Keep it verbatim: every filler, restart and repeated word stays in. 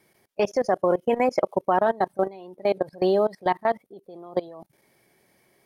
Estos aborígenes ocuparon la zona entre los ríos Lajas y Tenorio.